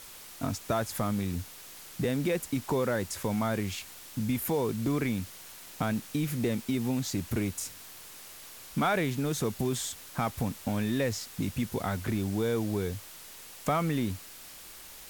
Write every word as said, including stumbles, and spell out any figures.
and start family. Dem get equal rights for marriage before, during, and if dem even separate. Marriage no suppose happen unless the people agree well well. Family